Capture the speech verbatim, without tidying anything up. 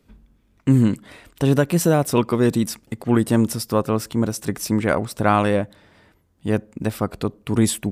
Mhm. Takže taky se dá celkově říct i kvůli těm cestovatelským restrikcím, že Austrálie je de facto turistů